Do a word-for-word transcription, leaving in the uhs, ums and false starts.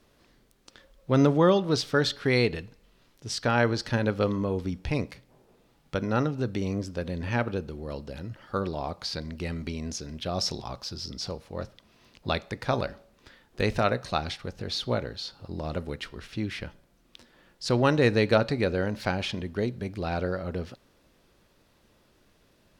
When the world was first created, the sky was kind of a mauvey pink, but none of the beings that inhabited the world then, Herlocks and Gembines and Josseloxes and so forth, liked the color. They thought it clashed with their sweaters, a lot of which were fuchsia. So one day they got together and fashioned a great big ladder out of